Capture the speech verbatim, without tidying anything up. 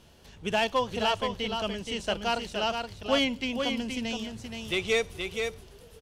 विधायकों के खिलाफ एंटी इनकमेंसी, सरकार के खिलाफ कोई एंटी इनकमेंसी नहीं है। देखिए देखिए